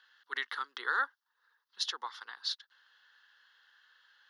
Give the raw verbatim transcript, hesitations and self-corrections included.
Would it come dearer? Mister Boffin asked.